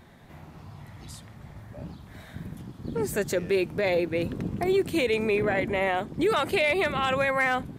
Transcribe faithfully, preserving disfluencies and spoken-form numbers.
You're such a big baby. Are you kidding me right now? You gonna carry him all the way around?